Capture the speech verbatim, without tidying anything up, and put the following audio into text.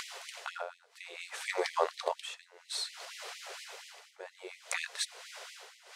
uh, the family hunt options menu, get